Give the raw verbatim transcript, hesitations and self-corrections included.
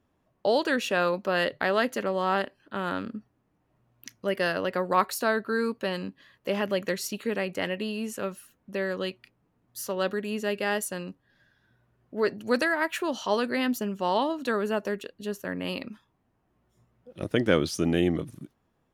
older show, but I liked it a lot. Um, like a like a rock star group, and they had like their secret identities of their like celebrities, I guess. And were were there actual holograms involved, or was that their just their name? I think that was the name of